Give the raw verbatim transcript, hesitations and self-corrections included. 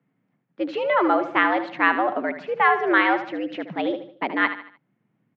Did you know most salads travel over two thousand miles to reach your plate, but not